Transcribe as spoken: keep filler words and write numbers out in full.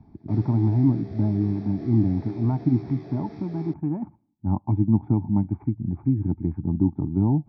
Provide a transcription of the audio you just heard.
Maar daar kan ik me helemaal iets bij, uh, bij indenken. En maak je die friet zelf uh, bij dit gerecht? Nou, als ik nog zelfgemaakte friet in de vriezer heb liggen, dan doe ik dat wel.